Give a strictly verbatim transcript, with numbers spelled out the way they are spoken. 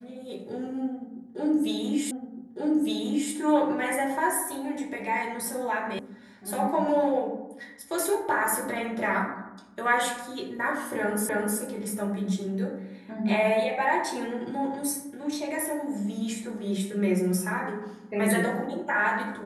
um, um visto, um visto, mas é facinho de pegar é no celular mesmo. Só como se fosse um passe para entrar. Eu acho que na França, França que eles estão pedindo, uhum. é, e é baratinho, não, não, não chega a ser um visto, visto mesmo, sabe? Entendi. Mas é documentado e